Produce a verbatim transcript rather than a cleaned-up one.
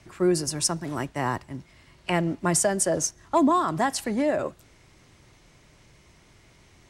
cruises or something like that. And, and my son says, "Oh, Mom, that's for you."